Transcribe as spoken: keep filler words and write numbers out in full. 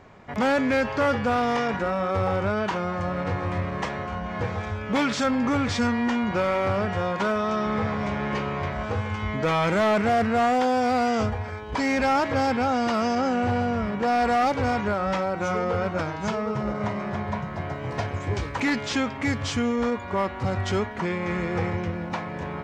मैंने तो दादा दा गुलशन गुलशन दादा दारा रा रा तेरा रा रा रा रा रा रा रा किछु किछु कथा चोखे